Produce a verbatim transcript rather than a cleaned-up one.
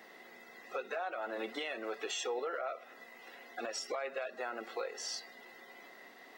Put that on, and again with the shoulder up, and I slide that down in place.